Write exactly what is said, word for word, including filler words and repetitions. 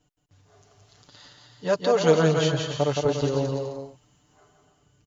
Я тоже раньше хорошо делал.